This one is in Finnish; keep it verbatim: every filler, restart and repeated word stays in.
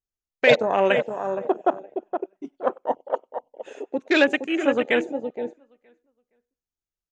Peito alle. Peito alle. Mut kyllä se kissasukelsi.